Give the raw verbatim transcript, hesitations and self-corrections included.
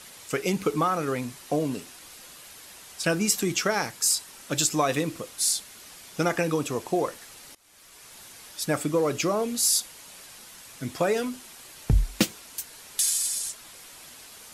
for input monitoring only. So now these three tracks are just live inputs. They're not going to go into record. So now if we go to our drums and play them,